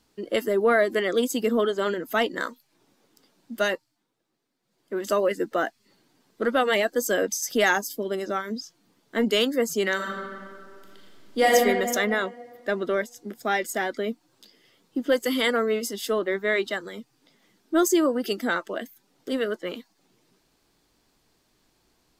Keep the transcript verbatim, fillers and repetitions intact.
If they were, then at least he could hold his own in a fight now. But there was always a but. What about my episodes? He asked, folding his arms. I'm dangerous, you know. Yes, Remus, I know, Dumbledore replied sadly. He placed a hand on Remus's shoulder very gently. We'll see what we can come up with. Leave it with me.